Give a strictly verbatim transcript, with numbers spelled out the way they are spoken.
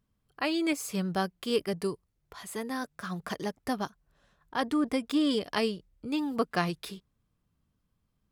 ꯑꯩꯅ ꯁꯦꯝꯕ ꯀꯦꯛ ꯑꯗꯨ ꯐꯖꯅ ꯀꯥꯝꯈꯠꯂꯛꯇꯕ ꯑꯗꯨꯗꯒꯤ ꯑꯩ ꯅꯤꯡꯕ ꯀꯥꯏꯈꯤ ꯫